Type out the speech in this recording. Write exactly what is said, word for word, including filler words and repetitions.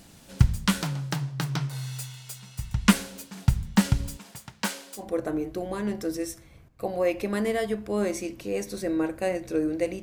Comportamiento humano, entonces, como de qué manera yo puedo decir que esto se enmarca dentro de un delito.